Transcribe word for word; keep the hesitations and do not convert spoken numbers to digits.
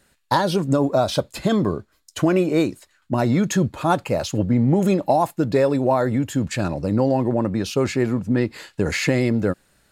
As of no, uh, September twenty-eighth, my YouTube podcast will be moving off the Daily Wire YouTube channel. They no longer want to be associated with me. They're ashamed. They're